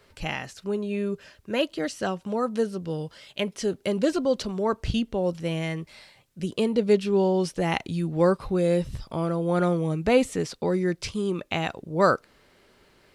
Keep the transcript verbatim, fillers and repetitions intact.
when you make yourself more visible and to and visible to more people than the individuals that you work with on a one-on-one basis or your team at work.